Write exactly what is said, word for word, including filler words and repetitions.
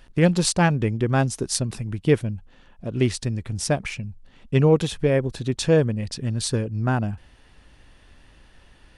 The understanding demands that something be given, at least in the conception, in order to be able to determine it in a certain manner.